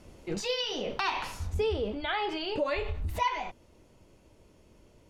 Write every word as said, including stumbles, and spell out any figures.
G. X. C. ninety point seven.